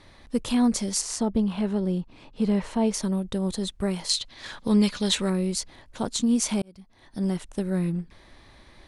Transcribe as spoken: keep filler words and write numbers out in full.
The Countess, sobbing heavily, hid her face on her daughter's breast, while Nicholas rose, clutching his head, and left the room.